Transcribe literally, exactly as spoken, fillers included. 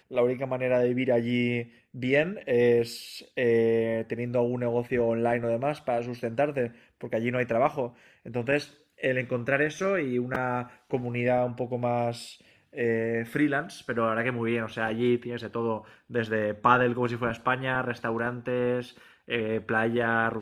La única manera de vivir allí bien es eh, teniendo algún negocio online o demás para sustentarte, porque allí no hay trabajo. Entonces, el encontrar eso y una comunidad un poco más eh, freelance, pero la verdad que muy bien. O sea, allí tienes de todo, desde pádel como si fuera España, restaurantes, eh, playa,